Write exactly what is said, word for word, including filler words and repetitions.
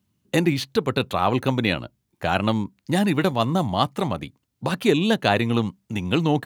എന്റെ ഇഷ്ടപ്പെട്ട ട്രാവൽ കമ്പനിയാണ്, കാരണം ഞാൻ ഇവിടെ വന്നാ മാത്രം മതി, ബാക്കി എല്ലാ കാര്യങ്ങളും നിങ്ങൾ നോക്കി